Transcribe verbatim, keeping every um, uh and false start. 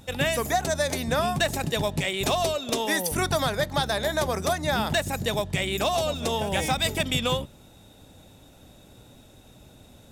Son viernes de vino de Santiago a Queirolo. Disfruto Malbec, Madalena, Borgoña de Santiago a Queirolo. Ya sabes quién vino.